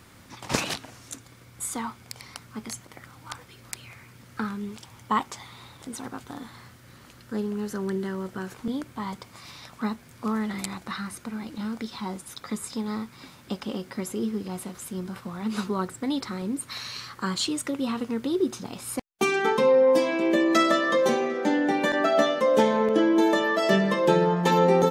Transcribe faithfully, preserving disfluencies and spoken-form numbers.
Okay. So, like I said, there are a lot of people here. Um, but, and sorry about the lighting, there's a window above me, but we're at, Laura and I are at the hospital right now because Christina, aka Chrissy, who you guys have seen before in the vlogs many times, uh, she is going to be having her baby today. So